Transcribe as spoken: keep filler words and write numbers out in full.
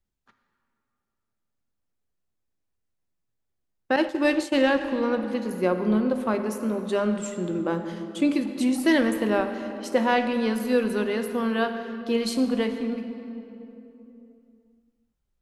Belki böyle şeyler kullanabiliriz ya. Bunların da faydasının olacağını düşündüm ben. Çünkü düşünsene mesela işte her gün yazıyoruz oraya, sonra gelişim grafiğimi